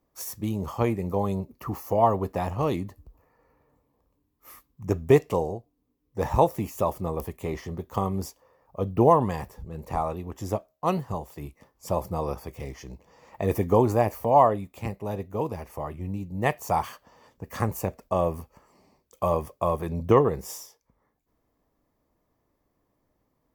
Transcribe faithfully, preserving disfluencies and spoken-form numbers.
being hide and going too far with that hide, the bittul, the healthy self-nullification, becomes a doormat mentality, which is an unhealthy self-nullification. And if it goes that far, you can't let it go that far. You need netzach, the concept of, of, of endurance.